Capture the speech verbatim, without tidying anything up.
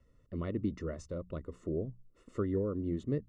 Am I to be dressed up like a fool for your amusement?